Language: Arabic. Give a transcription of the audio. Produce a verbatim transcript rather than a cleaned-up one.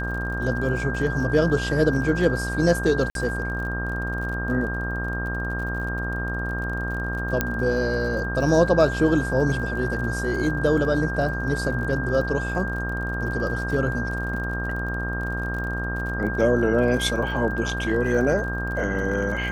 لتجارة جورجيا. هم بياخدوا الشهادة من جورجيا بس في ناس تقدر تسافر. مم. طب آه، طالما هو طبعا الشغل فهو مش بحريتك، بس ايه الدولة بقى اللي انت نفسك بجد بقى تروحها وتبقى باختيارك انت؟ الدولة اللي أنا نفسي أروحها باختياري أنا آه،